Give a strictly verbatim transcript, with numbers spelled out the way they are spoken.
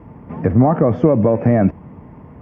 If Marco saw both hands,